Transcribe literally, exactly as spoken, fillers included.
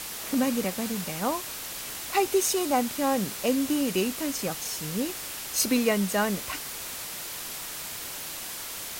그만이라고 하는데요. 화이트 씨의 남편 앤디 레이턴 씨 역시 십일 년 전